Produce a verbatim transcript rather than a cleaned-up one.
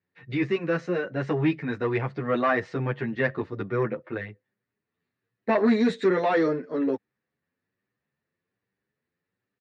Do you think that's a that's a weakness that we have to rely so much on Dzeko for the build-up play? But we used to rely on on.